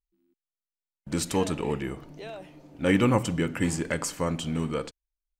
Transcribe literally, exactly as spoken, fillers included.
distorted audio. Now, you don't have to be a crazy X fan to know that